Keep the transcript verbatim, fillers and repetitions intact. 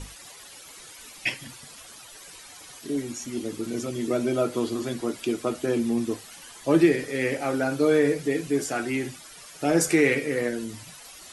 Uy, sí, los lunes son igual de latosos en cualquier parte del mundo. Oye, eh, hablando de, de- de salir, sabes que eh,